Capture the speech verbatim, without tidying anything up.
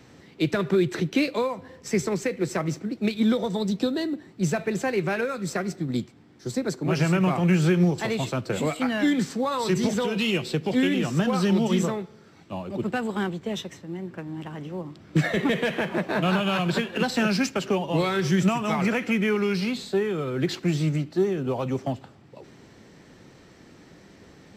est un peu étriqué. Or, c'est censé être le service public, mais ils le revendiquent eux-mêmes. Ils appellent ça les valeurs du service public. Je sais parce que moi, moi j'ai même pas... entendu Zemmour sur Allez, France Inter. Une... une fois en dix ans. C'est pour te dire, c'est pour te dire. Même Zemmour, il va... Non, on ne peut pas vous réinviter à chaque semaine comme à la radio. Hein. non, non, non, non, mais là c'est injuste parce qu'on ouais, injuste, non, mais on dirait que l'idéologie c'est euh, l'exclusivité de Radio France.